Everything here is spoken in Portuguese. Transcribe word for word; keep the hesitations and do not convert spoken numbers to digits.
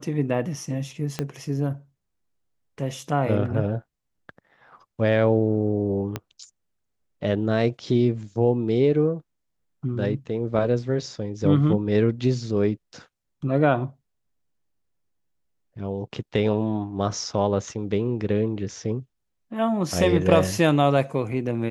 atividade assim, acho que você precisa testar ele, né? Aham. É o é Nike Vomero, daí Uhum. tem várias versões. É o Uhum. Vomero dezoito. Legal. É um que tem um- uma sola assim bem grande assim. É um Aí ele é, semi-profissional da corrida